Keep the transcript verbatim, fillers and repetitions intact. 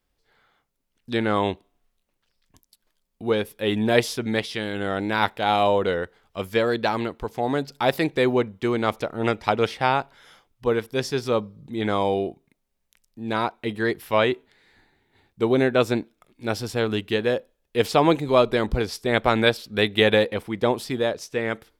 you know, with a nice submission or a knockout or a very dominant performance, I think they would do enough to earn a title shot. But if this is a, you know, not a great fight, the winner doesn't necessarily get it. If someone can go out there and put a stamp on this, they get it. If we don't see that stamp,